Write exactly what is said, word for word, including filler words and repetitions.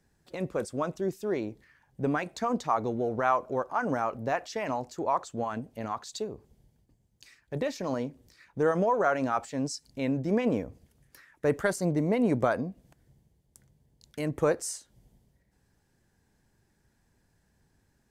inputs one through three, the mic tone toggle will route or unroute that channel to aux one and aux two. Additionally, there are more routing options in the menu. By pressing the menu button, inputs,